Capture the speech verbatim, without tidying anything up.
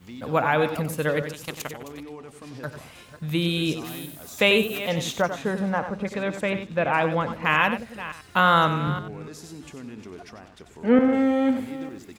what I would consider a deconstruction. The faith and structures in that particular faith that I once had, um, mm,